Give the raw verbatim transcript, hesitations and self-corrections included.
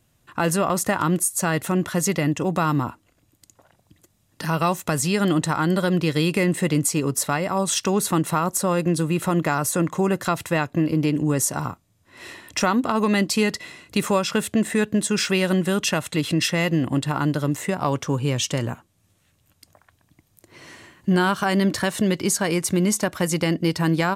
also aus der Amtszeit von Präsident Obama. Darauf basieren unter anderem die Regeln für den C O zwei Ausstoß von Fahrzeugen sowie von Gas- und Kohlekraftwerken in den U S A. Trump argumentiert, die Vorschriften führten zu schweren wirtschaftlichen Schäden, unter anderem für Autohersteller. Nach einem Treffen mit Israels Ministerpräsident Netanjahu